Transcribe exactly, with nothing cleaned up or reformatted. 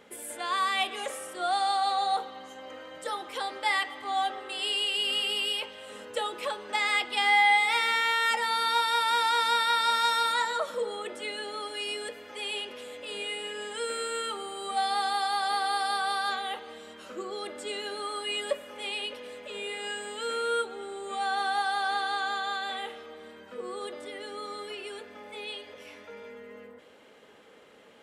Inside your soul, don't come back for me. Don't come back at all. Who do you think you are? Who do you think you are? Who do you think?